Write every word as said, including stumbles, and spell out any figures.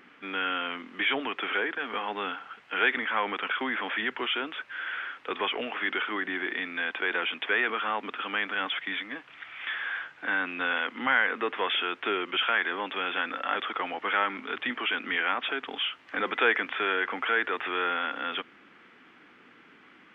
Uh, bijzonder tevreden. We hadden rekening gehouden met een groei van vier procent. Dat was ongeveer de groei die we in uh, tweeduizend twee hebben gehaald met de gemeenteraadsverkiezingen. En, uh, maar dat was uh, te bescheiden, want we zijn uitgekomen op ruim tien procent meer raadzetels. En dat betekent uh, concreet dat we uh, zo